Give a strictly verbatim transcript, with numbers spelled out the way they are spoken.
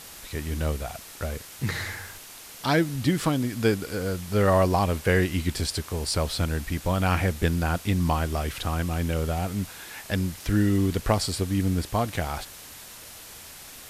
because you know that, right? I do find that uh, there are a lot of very egotistical, self-centered people, and I have been that in my lifetime. I know that, and and through the process of even this podcast,